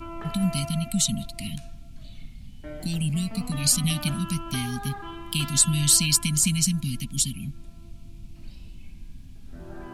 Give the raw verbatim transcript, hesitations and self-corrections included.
en tunteitani kysynytkään. Koulun luokkakuvassa näytin opettajalta, kiitos myös siistin sinisen paitapuseron.